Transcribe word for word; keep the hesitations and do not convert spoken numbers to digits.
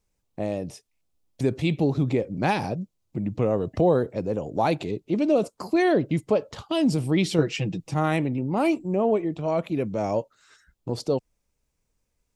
And the people who get mad when you put out a report and they don't like it, even though it's clear you've put tons of research into time and you might know what you're talking about, they'll still